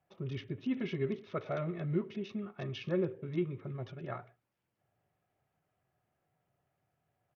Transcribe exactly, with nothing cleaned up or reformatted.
und die spezifische Gewichtsverteilung ermöglichen ein schnelles Bewegen von Material.